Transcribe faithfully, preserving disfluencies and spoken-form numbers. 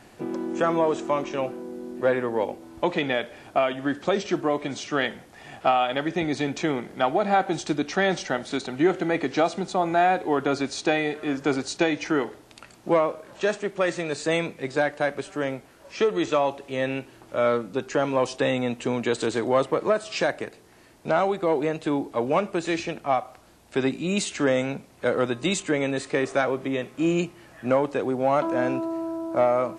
Tremolo is functional, ready to roll. Okay, Ned, uh, you replaced your broken string, uh, and everything is in tune. Now, what happens to the TransTrem system? Do you have to make adjustments on that, or does it stay, is, does it stay true? Well, just replacing the same exact type of string should result in uh, the tremolo staying in tune just as it was, but let's check it. Now we go into a one position up for the E string, uh, or the D string in this case. That would be an E note that we want, and uh,